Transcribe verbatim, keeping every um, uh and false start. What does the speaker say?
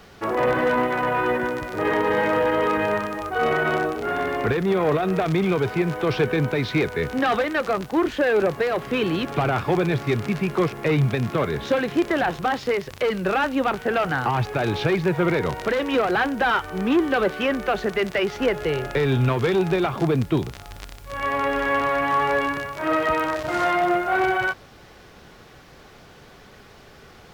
Premio Holanda mil novecientos setenta y siete. Noveno concurso europeo Philip. Para jóvenes científicos e inventores. Solicite las bases en Radio Barcelona. Hasta el seis de febrero. Premio Holanda mil novecientos setenta y siete. El Nobel de la Juventud.